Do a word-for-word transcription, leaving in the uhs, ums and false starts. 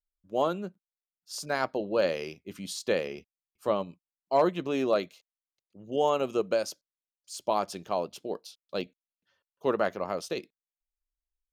one snap away, if you stay, from arguably, like, one of the best spots in college sports, like quarterback at Ohio State.